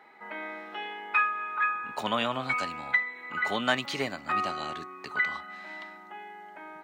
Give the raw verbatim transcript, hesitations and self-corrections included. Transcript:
この世の中にもこんなに綺麗な涙があるってこと、